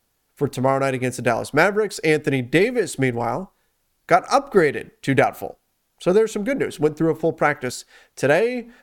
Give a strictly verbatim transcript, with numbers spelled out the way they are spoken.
for tomorrow night against the Dallas Mavericks. Anthony Davis, meanwhile, got upgraded to doubtful. So there's some good news. Went through a full practice today.